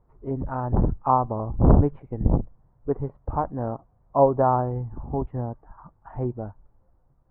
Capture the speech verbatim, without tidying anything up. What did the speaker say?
in Ann Arbor, Michigan, with his partner Odile Hochner Haber.